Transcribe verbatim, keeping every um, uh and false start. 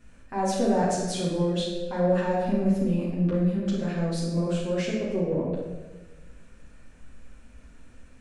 As for that, said Sir Bors, I will have him with me, and bring him to the house of most worship of the world.